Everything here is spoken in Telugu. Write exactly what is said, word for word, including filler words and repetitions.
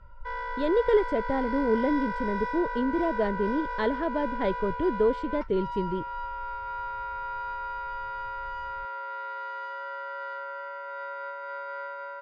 ఎన్నికల చట్టాలను ఉల్లంఘించినందుకు ఇందిరాగాంధీని అలహాబాద్ హైకోర్టు దోషిగా తేల్చింది.